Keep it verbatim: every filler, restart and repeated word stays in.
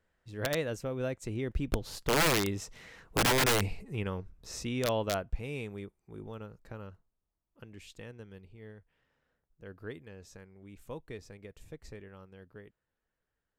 Right? That's why we like to hear people's stories. We don't want to, you know, see all that pain. We we want to kind of understand them and hear their greatness, and we focus and get fixated on their great.